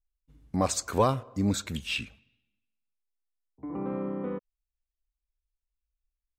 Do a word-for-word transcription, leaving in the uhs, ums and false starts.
Москва и москвичи.